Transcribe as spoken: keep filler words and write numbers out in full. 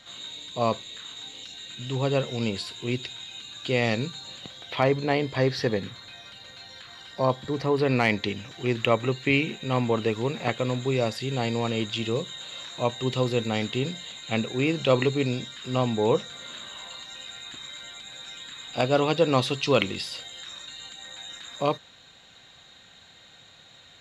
of two thousand nineteen with can five nine five seven of two thousand nineteen with W P number দেখুন একানব্বই আশি nine one eight zero of two thousand nineteen and with W P number এগারো হাজার নশো চুয়াল্লিশ of